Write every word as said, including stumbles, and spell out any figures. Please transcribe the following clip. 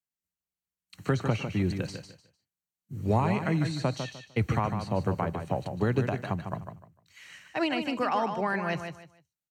First question for you is this. Why are you such a problem solver by default? Where did that come from? I mean, I think we're all born with